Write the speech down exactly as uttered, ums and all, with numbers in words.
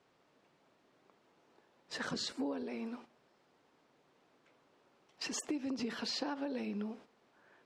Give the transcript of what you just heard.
שחשבו עלינו, שסטיבן ג'י חשב עלינו